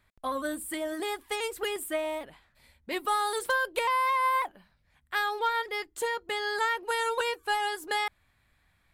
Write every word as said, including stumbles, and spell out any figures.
All the silly things we said before let's forget. I wanted to be like when we first met.